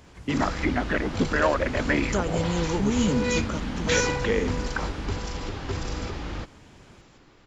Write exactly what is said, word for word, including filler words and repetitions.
Imagina que eres tu peor enemigo. Dai nemico vinci, cattivo. Perché?